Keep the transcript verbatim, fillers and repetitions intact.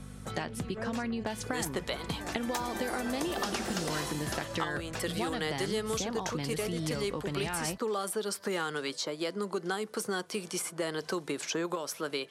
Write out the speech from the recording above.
that's become our new best friend. And while there are many entrepreneurs in the sector, a u intervju nedelje možete čuti reditelja i publicistu Lazara Stojanovića, jednog od najpoznatijih disidenata u bivšoj Jugoslaviji.